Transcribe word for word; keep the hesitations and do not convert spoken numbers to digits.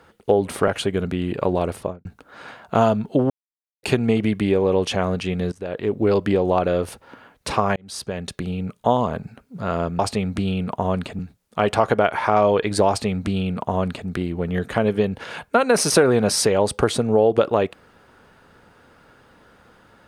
Old for actually going to be a lot of fun. Um, what can maybe be a little challenging is that it will be a lot of time spent being on. Um, exhausting being on can, I talk about how exhausting being on can be when you're kind of in, not necessarily in a salesperson role, but like